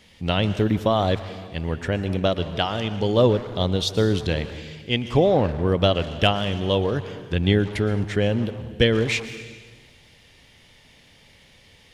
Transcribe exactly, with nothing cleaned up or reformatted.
nine thirty-five, and we're trending about a dime below it on this Thursday. In corn, we're about a dime lower. The near-term trend, bearish.